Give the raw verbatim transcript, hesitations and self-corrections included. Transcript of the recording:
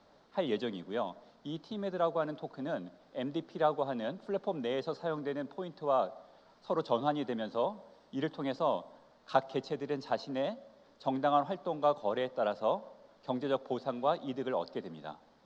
할 예정이고요. 이 티메드라고 하는 토큰은 엠디피라고 하는 플랫폼 내에서 사용되는 포인트와 서로 전환이 되면서 이를 통해서 각 개체들은 자신의 정당한 활동과 거래에 따라서 경제적 보상과 이득을 얻게 됩니다.